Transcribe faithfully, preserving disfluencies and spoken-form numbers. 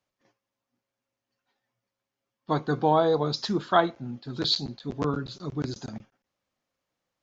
But the boy was too frightened to listen to words of wisdom.